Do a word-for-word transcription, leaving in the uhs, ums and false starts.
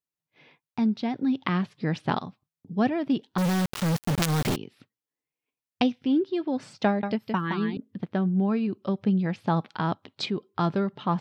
And gently ask yourself, what are the other possibilities? I think you will start to find that the more you open yourself up to other possibilities,